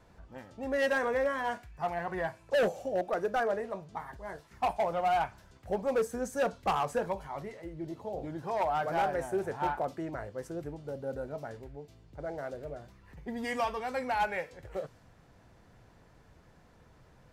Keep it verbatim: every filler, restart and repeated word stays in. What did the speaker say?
นี่นี่ไม่ได้ได้มาง่ายๆนะทำไงครับพี่โอ้โหกว่าจะได้มานี้ลำบากมากโอ้โหทำไมอ่ะผมเพิ่งไปซื้อเสื้อเปล่าเสื้อขาวๆที่ไอยูนิโคยูนิโควันนั้นไปซื้อเสร็จปุ๊บก่อนปีใหม่ไปซื้อเสร็จปุ๊บเดินเดินเดินเข้าไปปุ๊บพนักงานเดินเข้ามามียืนรอตรงนั้นตั้งนานเนี่ย